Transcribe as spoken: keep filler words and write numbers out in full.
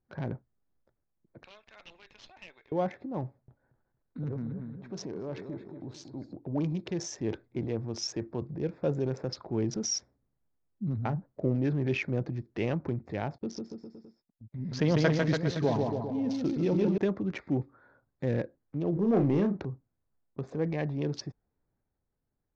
Cara, Cada um vai ter sua régua. Eu acho que não. Eu, Uhum. tipo assim, eu acho que o, o- o enriquecer, ele é você poder fazer essas coisas, tá? Uhum. Com o mesmo investimento de tempo, entre aspas, Sem um sacrifício pessoal. isso, e ao mesmo tempo do tipo, é, em algum momento você vai ganhar dinheiro